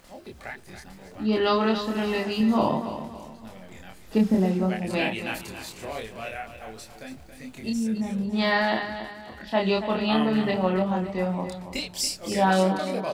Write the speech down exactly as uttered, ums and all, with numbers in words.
Y el ogro solo le dijo que se la iba a comer. Y la niña salió corriendo y dejó los anteojos tirados